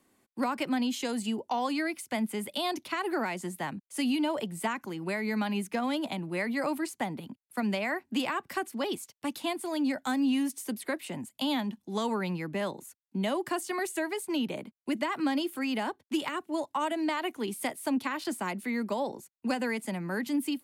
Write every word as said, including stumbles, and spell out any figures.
Rocket Money shows you all your expenses and categorizes them, so you know exactly where your money's going and where you're overspending. From there, the app cuts waste by canceling your unused subscriptions and lowering your bills. No customer service needed. With that money freed up, the app will automatically set some cash aside for your goals, whether it's an emergency